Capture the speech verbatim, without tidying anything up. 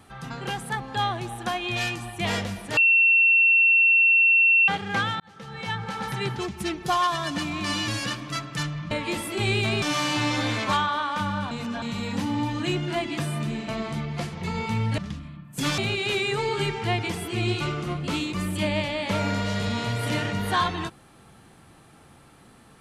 Красотой своей сердце радуя, цветут тюльпаны весны, и улыбка весны, и улыбка весны, и все сердца влюблены.